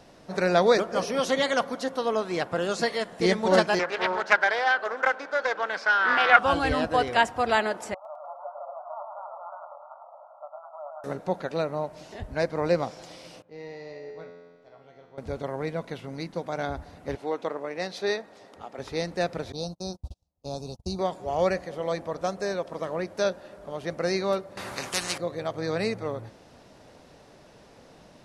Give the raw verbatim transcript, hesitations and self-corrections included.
Entre la web. Lo, lo suyo sería que lo escuches todos los días, pero yo sé que tienes mucha tarea. Tienes mucha tarea, con un ratito te pones a... Me lo pongo en un podcast por la noche. El podcast, claro, no, no hay problema. Eh, bueno, tenemos aquí el puente de Torremolinos, que es un hito para el fútbol torremolinense, a presidentes, a presidentes, a directivos, a jugadores, que son los importantes, los protagonistas, como siempre digo, el, el técnico que no ha podido venir, pero...